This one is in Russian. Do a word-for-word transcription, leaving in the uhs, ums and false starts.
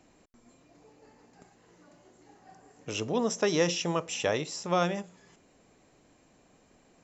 живу настоящим общаюсь с вами